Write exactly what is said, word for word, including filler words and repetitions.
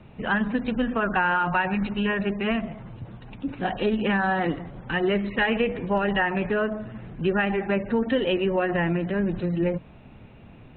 is unsuitable for biventricular repair. The uh, left-sided wall diameter divided by total A V wall diameter, which is less